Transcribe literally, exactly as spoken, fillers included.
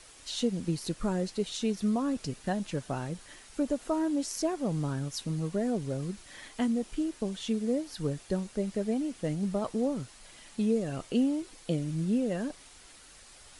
Shouldn't be surprised if she's mighty countrified, for the farm is several miles from the railroad, and the people she lives with don't think of anything but work, year in and year